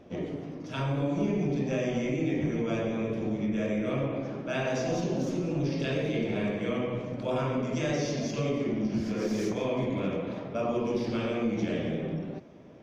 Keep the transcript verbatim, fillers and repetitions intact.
همراهی متدینین پیروبریان توحیدی در ایران بر اساس اصول مشترک این ادیان با همدیگه از چیزهایی که وجود داره دفاع میکنن و با دشمنان میجنگن.